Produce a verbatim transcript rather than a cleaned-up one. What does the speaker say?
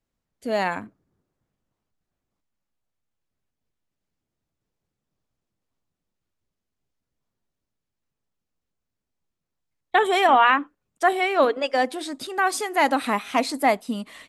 对啊，张学友啊，张学友那个就是听到现在都还还是在听，